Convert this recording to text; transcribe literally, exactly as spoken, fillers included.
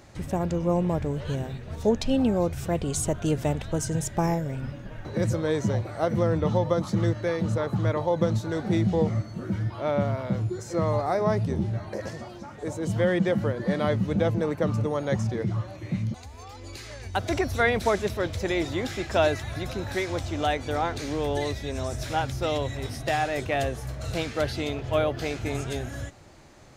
You found a role model here. fourteen-year-old Freddie said the event was inspiring. It's amazing. I've learned a whole bunch of new things. I've met a whole bunch of new people. Uh, so I like it. It's, it's very different, and I would definitely come to the one next year. I think it's very important for today's youth because you can create what you like. There aren't rules, you know, it's not so static as paintbrushing, oil painting is.